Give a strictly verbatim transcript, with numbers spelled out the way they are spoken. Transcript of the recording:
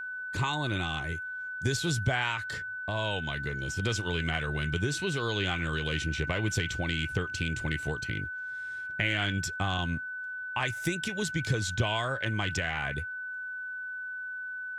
Colin and I, this was back, oh my goodness, it doesn't really matter when, but this was early on in a relationship. I would say twenty thirteen, twenty fourteen. And um, I think it was because Dar and my dad